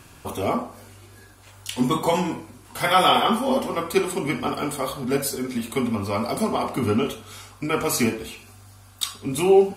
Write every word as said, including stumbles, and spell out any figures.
da und bekommen keinerlei Antwort und am Telefon wird man einfach letztendlich, könnte man sagen, einfach mal abgewendet und mehr passiert nicht. Und so